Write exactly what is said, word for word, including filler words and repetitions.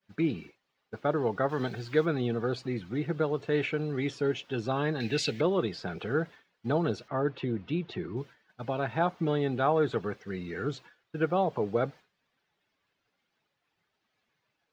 B. The federal government has given the university's Rehabilitation, Research, Design, and Disability Center, known as R two D two, about a half million dollars over three years to develop a web